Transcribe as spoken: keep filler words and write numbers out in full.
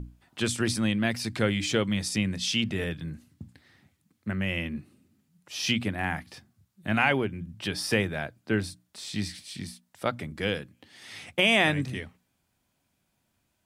Just recently in Mexico, you showed me a scene that she did, and I mean, she can act. And I wouldn't just say that. There's she's she's fucking good. And Thank you.